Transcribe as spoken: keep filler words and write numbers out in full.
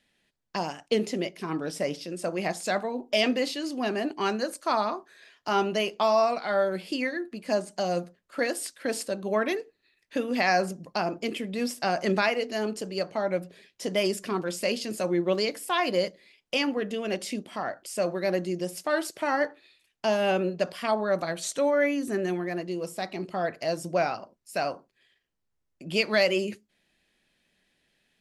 uh, intimate conversation. So we have several ambitious women on this call. Um, they all are here because of Chris, Krista Gordon, who has um, introduced, uh, invited them to be a part of today's conversation. So we're really excited, and we're doing a two-part. So we're gonna do this first part, um, the power of our stories, and then we're gonna do a second part as well. So get ready.